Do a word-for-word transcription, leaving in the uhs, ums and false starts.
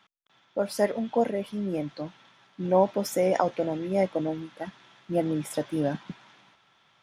Por ser un corregimiento, no posee autonomía económica ni administrativa.